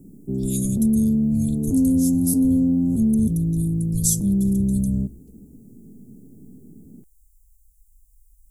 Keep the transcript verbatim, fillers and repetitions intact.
海外とかアメリカ来たりしますね。旅行とか、まあ、仕事とかでも。